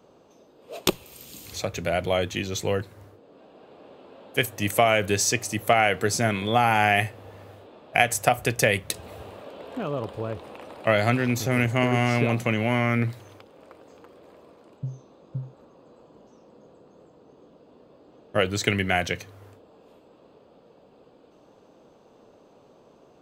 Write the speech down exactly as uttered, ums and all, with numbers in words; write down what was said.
Such a bad lie, Jesus Lord. fifty-five to sixty-five percent lie. That's tough to take. Yeah, that'll play. All right, one seventy-five, one twenty-one. All right, this is going to be magic.